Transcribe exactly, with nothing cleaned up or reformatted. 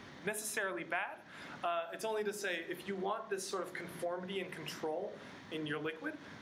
necessarily bad. Uh, it's only to say if you want this sort of conformity and control in your liquid,